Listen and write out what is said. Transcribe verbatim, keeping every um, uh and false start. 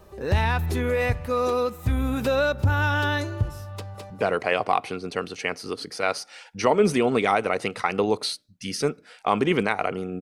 Laughter echoed through the pines. Better pay-up options in terms of chances of success. Drummond's the only guy that I think kind of looks decent. Um, but even that, I mean,